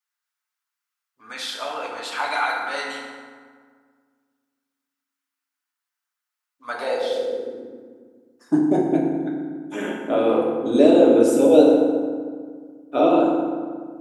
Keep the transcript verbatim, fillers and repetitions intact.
مش أو مش حاجة عجباني. ما جاش. اه لا لا بس هو اه